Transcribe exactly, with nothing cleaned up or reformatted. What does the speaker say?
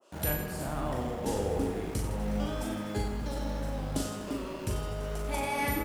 Tránh sao